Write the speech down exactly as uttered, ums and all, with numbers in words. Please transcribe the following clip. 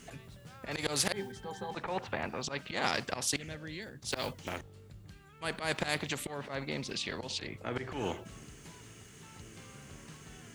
And he goes, hey, we still sell the Colts fans. I was like, yeah, I'll see him every year. So might buy a package of four or five games this year. We'll see. That'd be cool.